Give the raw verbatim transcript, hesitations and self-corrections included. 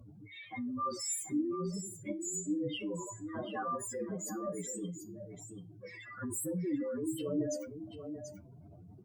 And the most, and the most spiritual cultural service I've ever seen. On Sunday mornings, join us, join us.